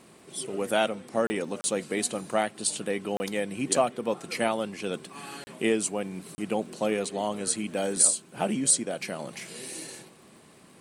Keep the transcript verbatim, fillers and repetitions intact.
So with Adam Pardy, it looks like based on practice today going in, he yep. talked about the challenge that is when you don't play as long as he does. Yep. How do you see that challenge?